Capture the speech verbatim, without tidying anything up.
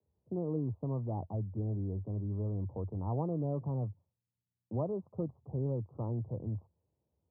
definitely some of that identity is going to be really important. I want to know kind of what is Coach Taylor trying to instill